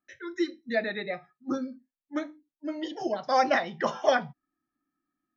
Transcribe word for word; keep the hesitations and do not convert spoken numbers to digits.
ทุกทีเดี๋ยวเดี๋ยวเดี๋ยวมึงมึงมึงมีผัวตอนไหนก่อน